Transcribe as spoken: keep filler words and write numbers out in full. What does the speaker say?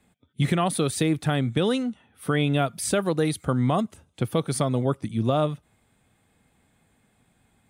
You can also save time billing, freeing up several days per month to focus on the work that you love.